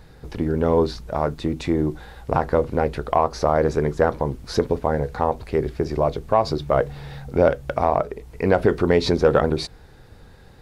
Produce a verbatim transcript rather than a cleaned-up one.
through your nose uh, due to lack of nitric oxide. As an example, I'm simplifying a complicated physiologic process, but the, uh, enough information is there to understand.